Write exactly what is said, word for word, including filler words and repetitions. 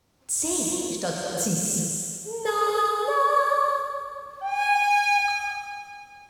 C statt Cis.